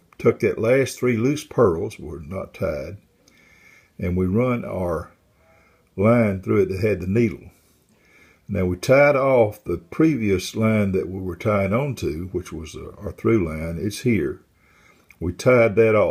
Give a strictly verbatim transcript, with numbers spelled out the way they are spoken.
tuck that last three loose pearls, were not tied, and we run our line through it that had the needle. Now we tied off the previous line that we were tying onto, which was our through line. It's here. We tied that off.